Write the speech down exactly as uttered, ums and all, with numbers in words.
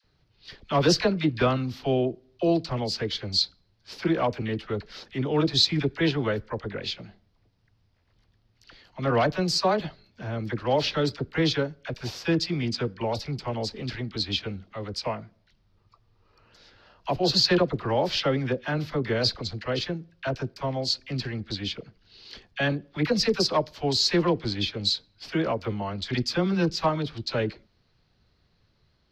Now, this can be done for all tunnel sections throughout the network in order to see the pressure wave propagation. On the right-hand side, um, the graph shows the pressure at the thirty meter blasting tunnel's entering position over time. I've also set up a graph showing the ANFO gas concentration at the tunnel's entering position. And we can set this up for several positions throughout the mine to determine the time it would take